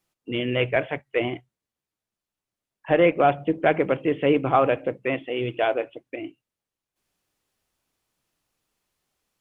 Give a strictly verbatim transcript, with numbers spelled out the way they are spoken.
निर्णय कर सकते हैं, हर एक वास्तविकता के प्रति सही भाव रख सकते हैं, सही विचार रख सकते हैं।